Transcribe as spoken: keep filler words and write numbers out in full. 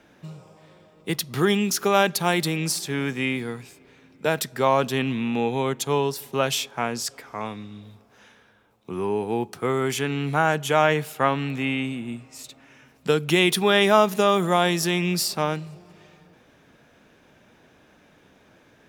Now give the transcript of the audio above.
It brings glad tidings to the earth that God in mortal flesh has come. Lo, Persian Magi from the east, the gateway of the rising sun,